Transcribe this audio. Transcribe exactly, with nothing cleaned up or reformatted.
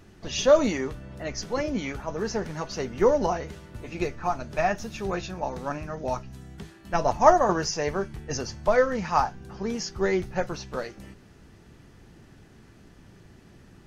to show you and explain to you how the Wrist Saver can help save your life if you get caught in a bad situation while running or walking. Now the heart of our Wrist Saver is this fiery hot police grade pepper spray.